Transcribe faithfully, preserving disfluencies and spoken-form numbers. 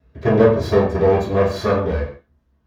To conduct the same today, it's North Sunday.